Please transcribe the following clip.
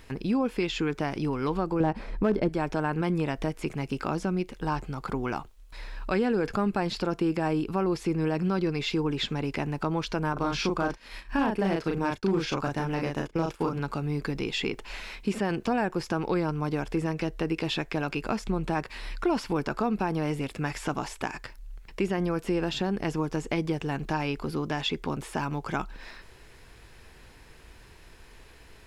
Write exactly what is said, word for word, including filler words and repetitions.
Jól fésült-e, jól lovagol-e, vagy egyáltalán mennyire tetszik nekik az, amit látnak róla. A jelölt kampánystratégái valószínűleg nagyon is jól ismerik ennek a mostanában sokat, hát lehet, hogy már túl sokat emlegetett platformnak a működését. Hiszen találkoztam olyan magyar tizenkettedikesekkel, akik azt mondták, klassz volt a kampánya, ezért megszavazták. tizennyolc évesen ez volt az egyetlen tájékozódási pont számukra.